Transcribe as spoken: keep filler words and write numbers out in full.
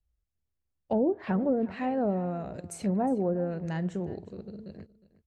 哦，韩国人拍了请外国的男主